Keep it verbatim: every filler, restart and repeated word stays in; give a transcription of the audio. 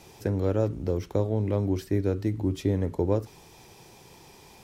Gara dauzkagun lan guztietatik gutxieneko bat